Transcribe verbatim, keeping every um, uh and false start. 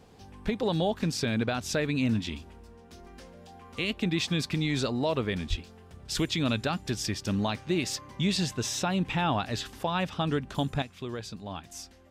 People are more concerned about saving energy. Air conditioners can use a lot of energy. Switching on a ducted system like this uses the same power as five hundred compact fluorescent lights.